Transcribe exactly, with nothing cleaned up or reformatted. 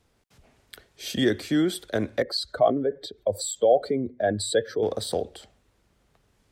She accused an ex-convict of stalking and sexual assault.